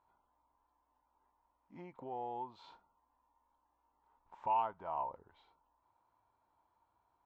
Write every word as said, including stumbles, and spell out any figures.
equals five dollars.